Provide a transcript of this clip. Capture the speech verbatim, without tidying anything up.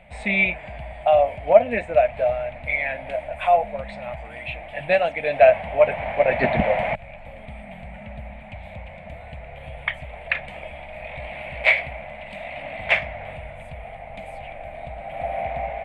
see uh, what it is that I've done and how it works in operation, and then I'll get into what it, what I did to build it.